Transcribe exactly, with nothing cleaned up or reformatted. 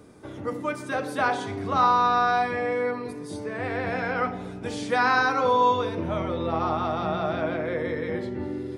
Her footsteps as she climbs the stair, the shadow in her light.